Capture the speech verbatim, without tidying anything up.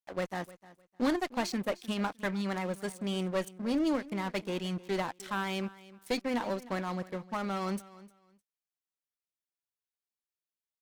with us. One of the questions that came up for me when I was listening was when you were navigating through that time, figuring out what was going on with your hormones,